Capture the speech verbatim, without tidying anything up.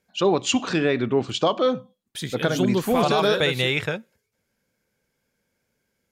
zo wordt zoek gereden door Verstappen. Precies, dan kan ik me niet voorstellen. P negen.